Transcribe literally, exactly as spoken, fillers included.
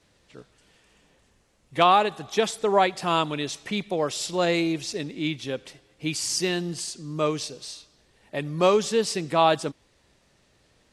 Sure. God, at the, just the right time, when his people are slaves in Egypt, he sends Moses. And Moses and God's